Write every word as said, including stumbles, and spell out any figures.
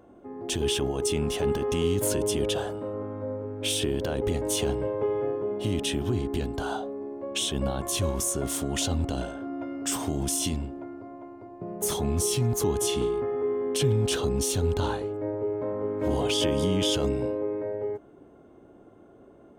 这是我今天的第一次接诊。时代变迁，一直未变的是那救死扶伤的初心。从心做起，真诚相待。我是医生。